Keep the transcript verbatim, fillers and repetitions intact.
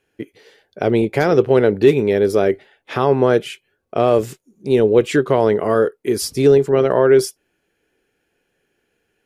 I mean, kind of the point I'm digging at is like how much of, you know, what you're calling art is stealing from other artists.